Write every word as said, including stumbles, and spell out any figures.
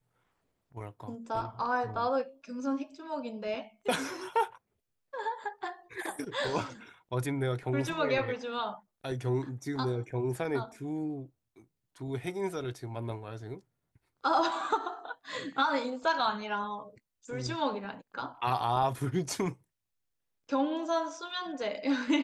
뭐랄까, 진짜? 어, 아, 어, 나도 경선 핵주먹인데. 어, 어, 지금 내가 불주먹이야, 경선에, 불주먹. 아니, 경, 지금 내가 아, 경선에 아, 두, 두 핵인사를 지금 만난 거야, 지금? 아. 나는 인싸가 아니라 음. 불주먹이라니까? 아, 아, 불좀, 경선 수면제.